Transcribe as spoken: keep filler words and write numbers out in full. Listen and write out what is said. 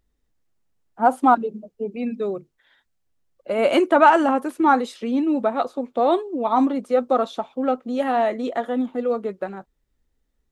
هسمع للمطربين دول. آه، انت بقى اللي هتسمع لشيرين وبهاء سلطان وعمرو دياب، برشحهولك ليها ليه اغاني حلوة جدا.